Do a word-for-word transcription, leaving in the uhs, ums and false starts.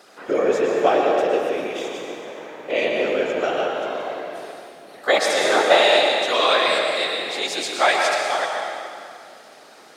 You're as invited to the feast, and who is loved. Grant to your pain, joy in Jesus Christ.